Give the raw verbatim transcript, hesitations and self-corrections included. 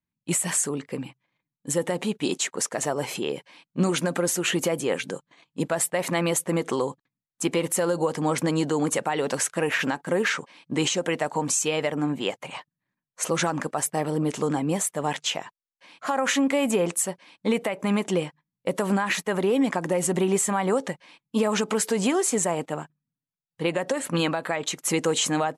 и сосульками. «Затопи печку», — сказала фея. «Нужно просушить одежду. И поставь на место метлу. Теперь целый год можно не думать о полетах с крыши на крышу, да еще при таком северном ветре». Служанка поставила метлу на место, ворча. «Хорошенькое дельце — летать на метле. Это в наше-то время, когда изобрели самолеты. Я уже простудилась из-за этого». «Приготовь мне бокальчик цветочного